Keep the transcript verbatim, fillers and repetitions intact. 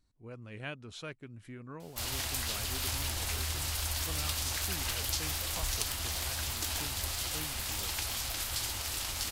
When they had the second funeral, I was invited among others and went out to see that Saint Possum from Athens Spring to it.